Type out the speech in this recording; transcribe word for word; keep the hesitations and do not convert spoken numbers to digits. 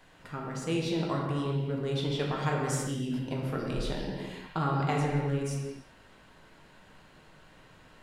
conversation or be in relationship, or how to receive information um, as it relates